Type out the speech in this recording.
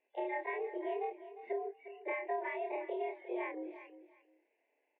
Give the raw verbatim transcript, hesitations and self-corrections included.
En los años siguientes, Soul, dando varios sencillos gigantes.